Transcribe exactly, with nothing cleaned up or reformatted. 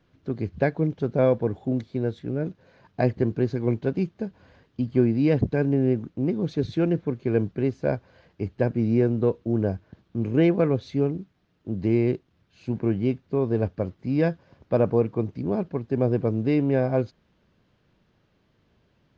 que está contratado por Junji Nacional a esta empresa contratista y que hoy día están en negociaciones porque la empresa está pidiendo una reevaluación de su proyecto de las partidas para poder continuar por temas de pandemia.